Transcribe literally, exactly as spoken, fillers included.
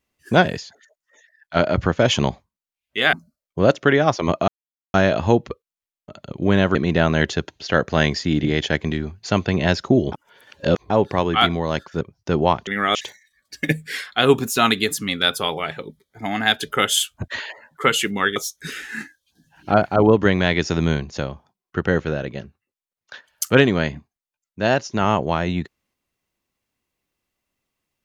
Nice. A, a professional. Yeah. Well, that's pretty awesome. Uh, I hope uh, whenever you get me down there to start playing C E D H, I can do something as cool. Uh, I will probably be I, more like the, the watched. I hope it's not against me. That's all I hope. I don't want to have to crush crush your Marcus. I, I will bring maggots of the moon, so prepare for that again. But anyway, that's not why you